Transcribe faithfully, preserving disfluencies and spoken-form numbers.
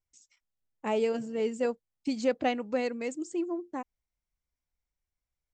Aí eu, às vezes eu pedia pra ir no banheiro mesmo sem vontade.